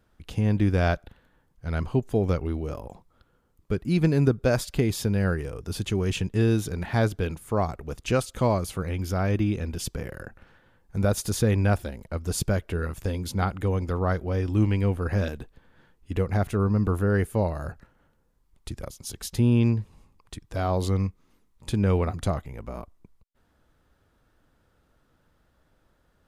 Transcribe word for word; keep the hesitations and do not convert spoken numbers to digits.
We can do that, and I'm hopeful that we will. But even in the best case scenario, the situation is and has been fraught with just cause for anxiety and despair. And that's to say nothing of the specter of things not going the right way looming overhead. You don't have to remember very far, two thousand sixteen, two thousand, to know what I'm talking about.